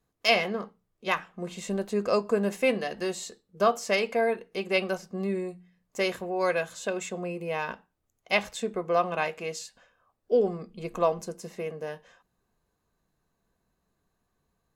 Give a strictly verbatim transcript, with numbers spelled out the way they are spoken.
En ja, moet je ze natuurlijk ook kunnen vinden. Dus dat zeker. Ik denk dat het nu tegenwoordig social media echt super belangrijk is om je klanten te vinden.